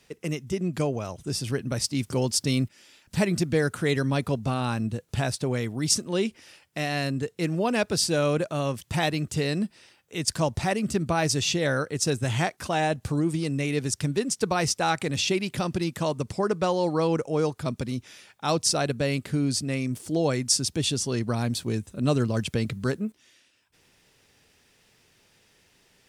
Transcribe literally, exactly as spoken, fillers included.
and it didn't go well. This is written by Steve Goldstein. Paddington Bear creator Michael Bond passed away recently. And in one episode of Paddington, it's called Paddington Buys a Share. It says the hat-clad Peruvian native is convinced to buy stock in a shady company called the Portobello Road Oil Company outside a bank whose name Floyd suspiciously rhymes with another large bank in Britain.